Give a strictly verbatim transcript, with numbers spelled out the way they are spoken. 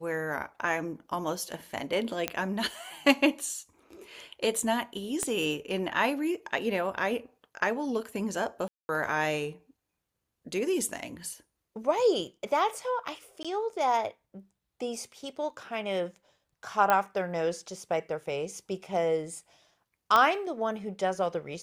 where I'm almost offended. Like I'm not, it's, it's not easy. And I re, you know, I, I will look things up before I do these things. Right. That's how I feel that these people kind of cut off their nose to spite their face, because I'm the one who does all the research